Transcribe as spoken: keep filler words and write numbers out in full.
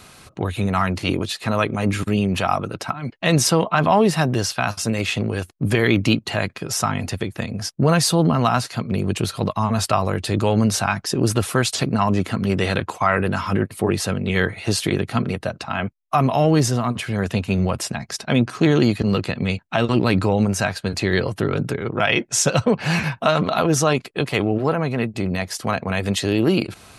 working in R and D, which is kind of like my dream job at the time. And so I've always had this fascination with very deep tech scientific things. When I sold my last company, which was called Honest Dollar, to Goldman Sachs, it was the first technology company they had acquired in a one hundred forty-seven year history of the company at that time. I'm always an entrepreneur thinking, what's next? I mean, clearly you can look at me. I look like Goldman Sachs material through and through, right? So um, I was like, okay, well, what am I going to do next when I, when I eventually leave?